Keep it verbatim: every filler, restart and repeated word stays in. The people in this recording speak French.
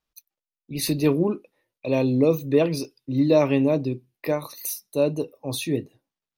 Il se déroule à la Löfbergs Lila Arena de Karlstad en Suède.